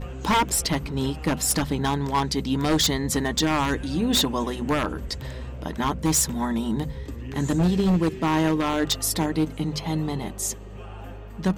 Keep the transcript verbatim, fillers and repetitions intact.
Pop's technique of stuffing unwanted emotions in a jar usually worked, but not this morning, and the meeting with BioLarge started in ten minutes. The